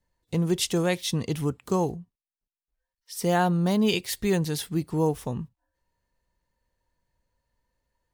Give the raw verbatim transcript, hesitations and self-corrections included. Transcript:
in which direction it would go. There are many experiences we grow from.